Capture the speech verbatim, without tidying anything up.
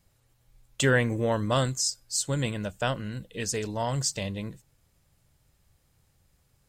During warm months, swimming in the fountain is a long-standing